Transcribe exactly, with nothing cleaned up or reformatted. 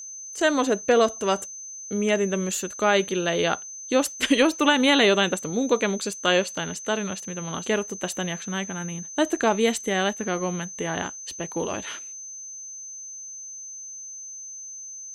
semmoiset pelottavat mietintämyssyt kaikille, ja jos, jos tulee mieleen jotain tästä mun kokemuksesta tai jostain näistä tarinoista, mitä me ollaan kerrottu tästä jakson aikana, niin laittakaa viestiä ja laittakaa kommenttia ja spekuloidaan.